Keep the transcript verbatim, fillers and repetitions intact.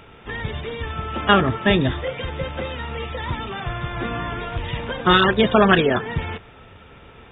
Vámonos, venga. Aquí está la María.